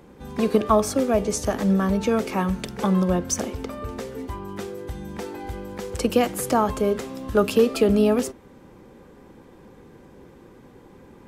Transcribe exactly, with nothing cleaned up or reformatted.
You can also register and manage your account on the website. To get started, locate your nearest